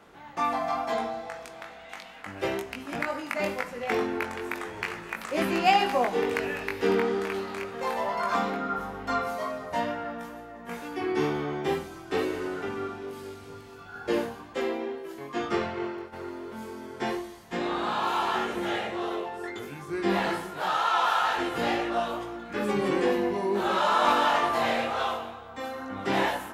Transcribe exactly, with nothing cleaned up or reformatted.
You know he's able today. Is he able?